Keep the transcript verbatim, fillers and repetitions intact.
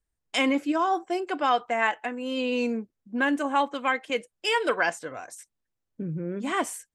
And if y'all think about that, I mean, mental health of our kids and the rest of us. Mm-hmm. Yes,